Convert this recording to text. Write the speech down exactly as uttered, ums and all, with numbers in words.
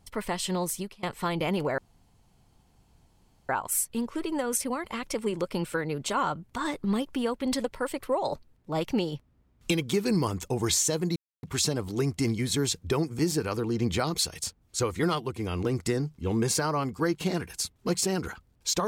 Professionals you can't find anywhere else, including those who aren't actively looking for a new job, but might be open to the perfect role, like me. In a given month, over seventy percent of LinkedIn users don't visit other leading job sites. So if you're not looking on LinkedIn, you'll miss out on great candidates, like Sandra. Start